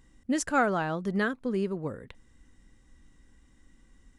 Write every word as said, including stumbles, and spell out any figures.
Miss Carlyle did not believe a word.